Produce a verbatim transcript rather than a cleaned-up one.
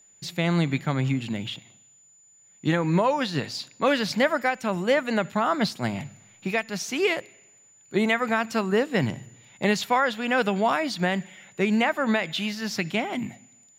his family become a huge nation. You know, Moses, Moses never got to live in the promised land. He got to see it, but he never got to live in it. And as far as we know, the wise men, they never met Jesus again.